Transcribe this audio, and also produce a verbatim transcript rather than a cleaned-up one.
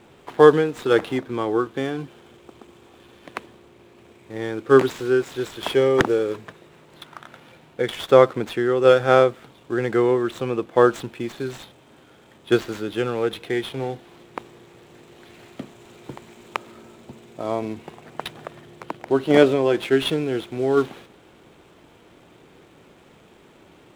compartments that I keep in my work van. And the purpose of this is just to show the extra stock material that I have. We're going to go over some of the parts and pieces just as a general educational. Um, working as an electrician, there's more